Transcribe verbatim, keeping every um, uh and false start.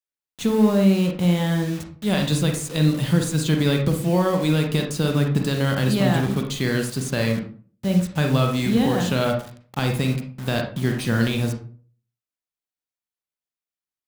joy and yeah, and just like, and her sister be like, before we like get to like the dinner, I just yeah. want to do a quick cheers to say, thanks, I love you, yeah. Portia. I think that your journey has